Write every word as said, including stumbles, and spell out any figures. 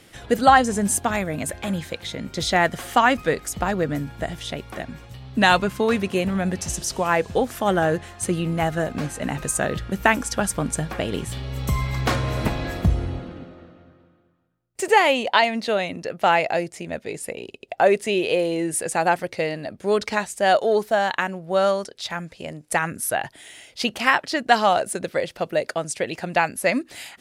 with lives as inspiring as any fiction, to share the five books by women that have shaped them. Now, before we begin, remember to subscribe or follow so you never miss an episode, with thanks to our sponsor, Baileys. Today, I am joined by Oti Mabuse. Oti is a South African broadcaster, author, and world champion dancer. She captured the hearts of the British public on Strictly Come Dancing